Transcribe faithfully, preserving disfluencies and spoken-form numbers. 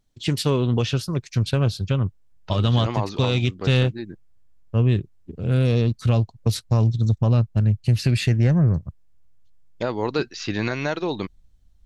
Kimse onun başarısını da küçümsemesin canım. Tabii Adam canım, az, Atletico'ya az bir gitti. başarı değil. Tabii e, Kral Kupası kaldırdı falan. Hani kimse bir şey diyemez ona. Ya bu arada silinenler de oldu.